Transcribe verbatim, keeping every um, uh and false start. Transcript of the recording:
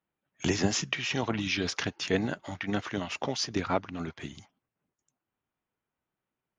Les institutions religieuses chrétiennes ont une influence considérable dans le pays.